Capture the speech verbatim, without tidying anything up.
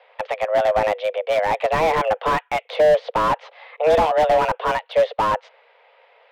I'm thinking really win a G P P, right? Because now you're having to punt at two spots, and you don't really want to punt at two spots.